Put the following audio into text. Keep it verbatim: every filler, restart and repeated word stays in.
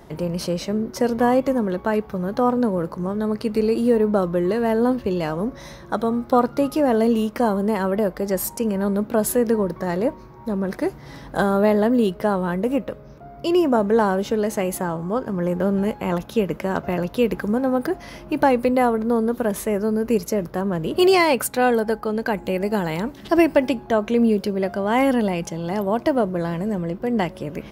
അതിന് ശേഷം ചെറുതായിട്ട് നമ്മൾ പൈപ്പ് ഒന്ന് തുറന്ന് കൊടുക്കുമ്പോൾ നമുക്കിതിൽ ഈ ഒരു ബബിളിൽ വെള്ളം ഫില്ലാവും. അപ്പം പുറത്തേക്ക് വെള്ളം ലീക്കാവുന്ന അവിടെയൊക്കെ ജസ്റ്റ് ഇങ്ങനെ ഒന്ന് പ്രസ് ചെയ്ത് കൊടുത്താൽ നമ്മൾക്ക് വെള്ളം ലീക്കാവാണ്ട് കിട്ടും. ഇനി ഈ ബബിൾ ആവശ്യമുള്ള സൈസ് ആകുമ്പോൾ നമ്മളിതൊന്ന് ഇളക്കിയെടുക്കുക. അപ്പോൾ ഇളക്കിയെടുക്കുമ്പോൾ നമുക്ക് ഈ പൈപ്പിൻ്റെ അവിടെ നിന്ന് ഒന്ന് പ്രസ് ചെയ്തൊന്ന് തിരിച്ചെടുത്താൽ മതി. ഇനി ആ എക്സ്ട്രാ ഉള്ളതൊക്കെ ഒന്ന് കട്ട് ചെയ്ത് കളയാം. അപ്പോൾ ഇപ്പം ടിക്ടോക്കിലും യൂട്യൂബിലൊക്കെ വൈറലായിട്ടുള്ള വാട്ടർ ബബിളാണ് നമ്മളിപ്പോൾ ഉണ്ടാക്കിയത്.